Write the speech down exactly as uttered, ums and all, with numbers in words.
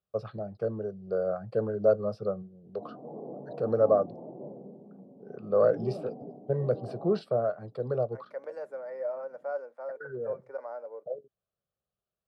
خلاص إحنا هنكمّل ال هنكمّل اللعب مثلًا بُكرة، هنكمّلها بعده. اللي هو لسه ما تمسكوش فهنكمّلها بُكرة. هنكمّلها زي ما هي آه، أنا فعلًا، فعلًا كنت بتقول كده معانا برضه.